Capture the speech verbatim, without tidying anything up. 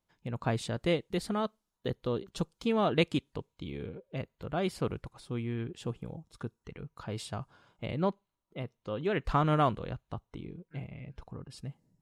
の会社で、で、その後、えっと、直近はレキットっていう、えっと、ライソルとかそういう商品を作ってる会社の、えっと、いわゆるターンアラウンドをやったっていう、えー、ところですね。